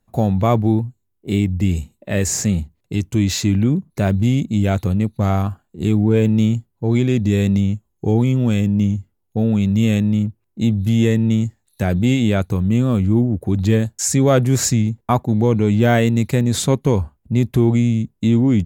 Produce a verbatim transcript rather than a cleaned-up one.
kọ̀ǹbàbù, èdè, ẹ̀sìn, ètò ìṣèlú tàbí ìyàtọ̀ nípa ewu ẹni, orílẹ̀-èdè ẹni, oríwọ̀n ẹni, ohun ìní ẹni, ibi ẹni tàbí ìyàtọ̀ mìíràn yòówù kó jẹ́. Síwájú sí i, a kò gbọdọ̀ ya ẹnikẹ́ni sọ́tọ̀ nítorí irú